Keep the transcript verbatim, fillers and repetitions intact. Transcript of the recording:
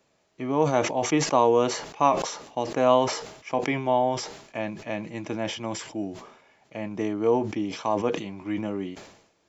it will have office towers parks hotels shopping malls and an international school and they will be covered in greenery